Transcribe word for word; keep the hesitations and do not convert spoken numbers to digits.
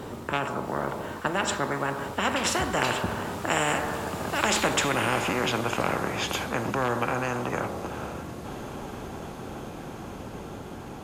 part of the world. And that's where we went. Now, having said that, uh, I spent two and a half years in the Far East, in Burma and India.